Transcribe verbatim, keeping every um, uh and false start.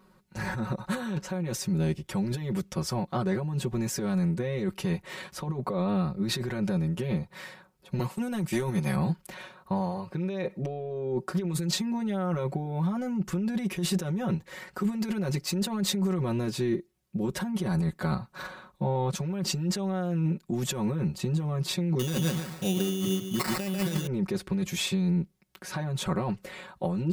사연이었습니다. 이게 경쟁이 붙어서 아 내가 먼저 보냈어야 하는데 이렇게 서로가 의식을 한다는 게 정말 훈훈한 귀여움이네요. 어, 근데 뭐 그게 무슨 친구냐라고 하는 분들이 계시다면 그분들은 아직 진정한 친구를 만나지 못한 게 아닐까. 어, 정말 진정한 우정은, 진정한 친구는 어, 우리 유다님께서 보내주신 사연처럼 언제